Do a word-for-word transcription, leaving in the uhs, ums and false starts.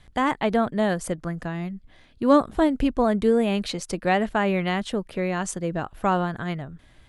That I don't know, said Blenkiron. You won't find people unduly anxious to gratify your natural curiosity about Frau von Einem.